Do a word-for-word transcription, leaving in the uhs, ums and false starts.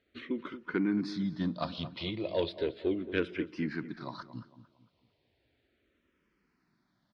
Können Sie den Archipel aus der Vogelperspektive betrachten?